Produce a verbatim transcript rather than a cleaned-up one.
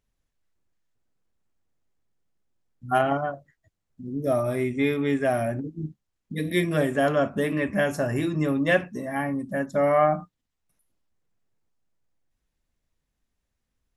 À, đúng rồi, chứ bây giờ những, những cái người ra luật đấy người ta sở hữu nhiều nhất thì ai người ta cho.